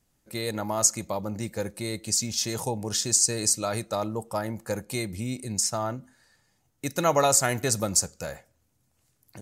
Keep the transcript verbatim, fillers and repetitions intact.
کہ نماز کی پابندی کر کے کسی شیخ و مرشد سے اصلاحی تعلق قائم کر کے بھی انسان اتنا بڑا سائنٹسٹ بن سکتا ہے.